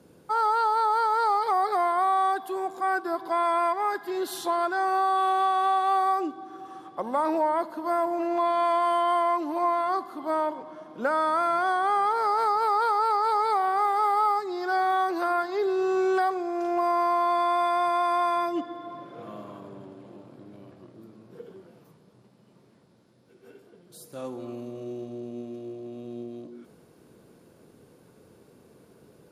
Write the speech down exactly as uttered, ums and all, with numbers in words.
قد قامت الصلاة الله أكبر الله أكبر لا إله إلا الله. استووا